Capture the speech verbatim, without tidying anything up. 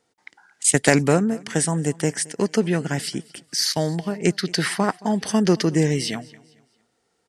Cet album présente des textes autobiographiques, sombres et toutefois empreints d'autodérision.